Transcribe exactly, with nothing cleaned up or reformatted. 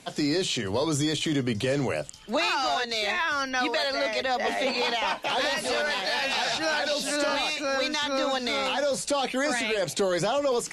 The issue. What was the issue to begin with? We ain't oh, going there. I don't know. You better look it up and figure it out. I don't do that. I don't stalk. We're not doing that. I don't stalk your Instagram stories. I don't know what's